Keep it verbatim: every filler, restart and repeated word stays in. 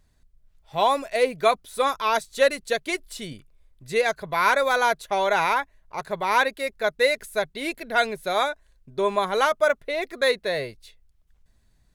हम एहि गपसँ आश्चर्यचकित छी जे अखबारवला छौंड़ा अखबारकेँ कतेक सटीक ढंगसँ दोमहला पर फेक दैत अछि।